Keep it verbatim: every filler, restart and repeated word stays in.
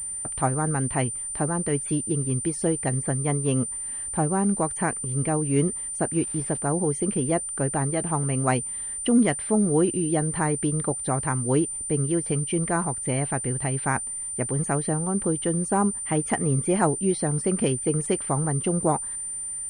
台灣問題，台灣對此仍然必須謹慎因應。台灣國策研究院十月二十九號星期一舉辦一項名為中日峰會與印太變局座談會，並邀請專家學者發表睇法。日本首相安倍晉三喺七年之後於上星期正式訪問中國。